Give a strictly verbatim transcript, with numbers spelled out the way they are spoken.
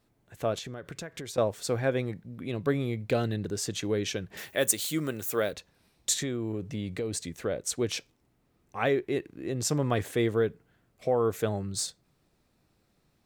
I thought she might protect herself. So having, you know, bringing a gun into the situation adds a human threat to the ghosty threats, which I, it, in some of my favorite horror films,